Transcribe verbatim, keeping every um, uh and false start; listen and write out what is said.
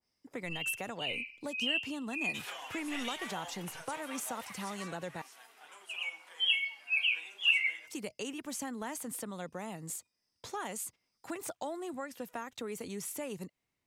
For your next getaway, like European linen, premium luggage options, buttery soft Italian leather bags, fifty to eighty percent less than similar brands. Plus, Quince only works with factories that use safe and